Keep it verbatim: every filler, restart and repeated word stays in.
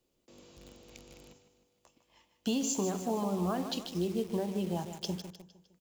Песня «О мой мальчик едет на девятке».